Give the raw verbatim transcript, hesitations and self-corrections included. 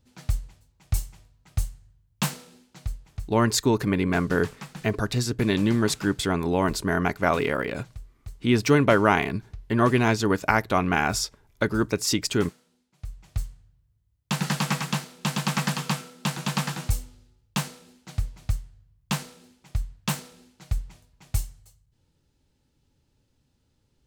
Lawrence School Committee member, and participant in numerous groups around the Lawrence-Merrimack Valley area. He is joined by Ryan, an organizer with Act en Masse, a group that seeks to improve.